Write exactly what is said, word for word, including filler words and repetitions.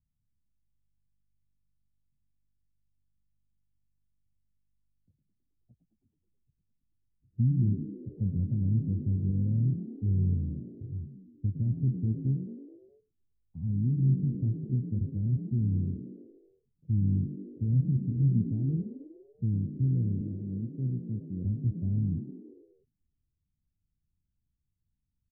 Sí, completamente. O sea, yo eh, sé que hace poco había muchos casos de personas que, que tienen sus signos vitales que, que los, los médicos consideran que están